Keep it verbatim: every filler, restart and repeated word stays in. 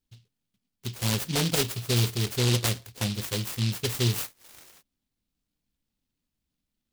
because Monday to Thursday is all about the conversations. This is